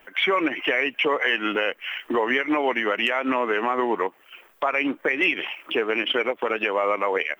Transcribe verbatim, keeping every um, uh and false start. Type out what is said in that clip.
acciones que ha hecho el eh, gobierno bolivariano de Maduro para impedir que Venezuela fuera llevada a la O E A.